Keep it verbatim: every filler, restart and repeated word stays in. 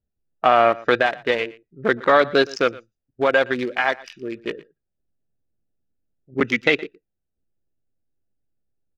uh, for that day, regardless of whatever you actually did, would you take it?